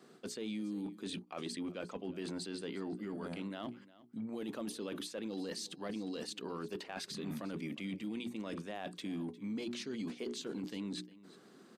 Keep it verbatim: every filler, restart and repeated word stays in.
let's say you, because obviously we've got a couple of businesses that you're you're working yeah. now. When it comes to like setting a list, writing a list, or the tasks in front of you, do you do anything like that to make sure you hit certain things